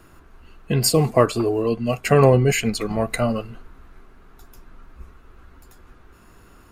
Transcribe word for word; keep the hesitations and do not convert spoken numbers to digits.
In some parts of the world, nocturnal emissions are more common.